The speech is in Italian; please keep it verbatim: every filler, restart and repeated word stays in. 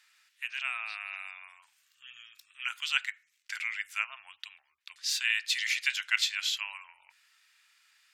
ed era una cosa che terrorizzava molto molto. Se ci riuscite a giocarci da solo,